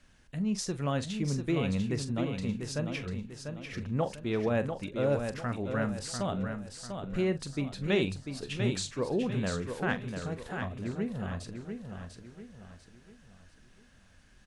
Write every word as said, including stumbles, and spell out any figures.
Any civilized Any human civilized being in this nineteenth century should not be aware that the Earth travelled round the Sun appeared to be to me such an extraordinary fact that I could hardly realise it.